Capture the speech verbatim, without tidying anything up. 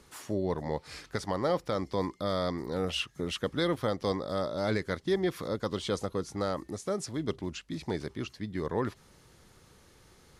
форму. Космонавты Антон э, Шкаплеров и Антон э, Олег Артемьев, который сейчас находится на станции, выберут лучшие письма и запишут видеоролик.